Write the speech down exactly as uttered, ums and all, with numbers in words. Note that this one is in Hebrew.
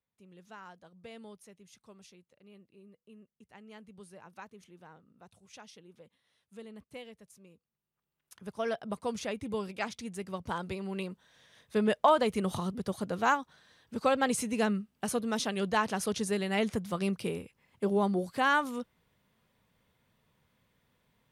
סטים לבד, הרבה מאוד סטים שכל מה שהתעניינתי בו זה הבטים שלי והתחושה שלי ולנטר את עצמי. וכל מקום שהייתי בו הרגשתי את זה כבר פעם באימונים. ומאוד הייתי נוכחת בתוך הדבר, וכל הזמן ניסיתי גם לעשות מה שאני יודעת לעשות, שזה לנהל את הדברים כאירוע מורכב.